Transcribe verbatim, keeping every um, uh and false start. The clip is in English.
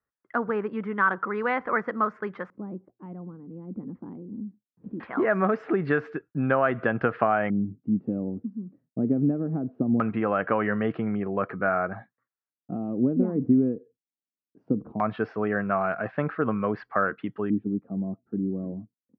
a way that you do not agree with, or is it mostly just like, I don't want any identifying details? Yeah, mostly just no identifying details. Mm-hmm. Like, I've never had someone be like, oh, you're making me look bad. Uh, whether yeah. I do it subconsciously or not, I think for the most part, people usually come off pretty well.